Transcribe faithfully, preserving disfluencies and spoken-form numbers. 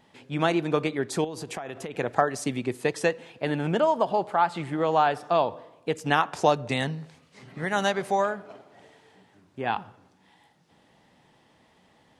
You might even go get your tools to try to take it apart to see if you could fix it. And in the middle of the whole process, you realize, oh, it's not plugged in. You ever done that before? Yeah.